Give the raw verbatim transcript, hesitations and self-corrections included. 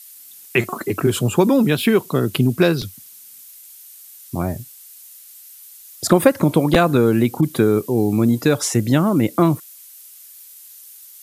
Et, et que le son soit bon, bien sûr, que, qu'il nous plaise. Ouais. Parce qu'en fait, quand on regarde l'écoute au moniteur, c'est bien, mais un,